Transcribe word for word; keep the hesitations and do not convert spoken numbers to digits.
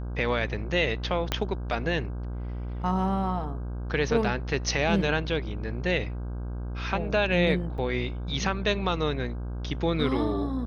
배워야 되는데 초, 초급반은. 아, 그래서 그럼, 나한테 제안을 응. 한 적이 있는데 한 어, 달에 있는... 거의 이삼백만 원은 기본으로